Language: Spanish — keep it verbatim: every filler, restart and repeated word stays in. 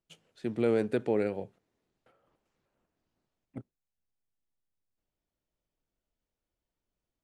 simplemente por ego.